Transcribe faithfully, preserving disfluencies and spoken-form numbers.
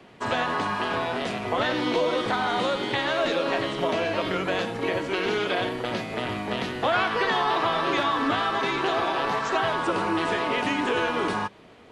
Ha nem voltál eljöhetsz majd a következőre. A rock'n'roll hangja mámorító, s láncol zédítő.